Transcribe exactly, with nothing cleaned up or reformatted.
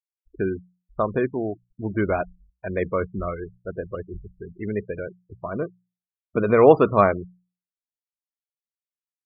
Because some people will do that and they both know that they're both interested, even if they don't define it. But then there are also times